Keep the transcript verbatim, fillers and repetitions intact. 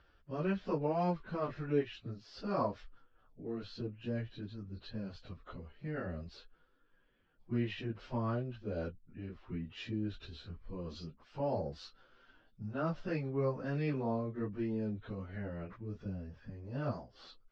But if the law of contradiction itself were subjected to the test of coherence, we should find that, if we choose to suppose it false, nothing will any longer be incoherent with anything else.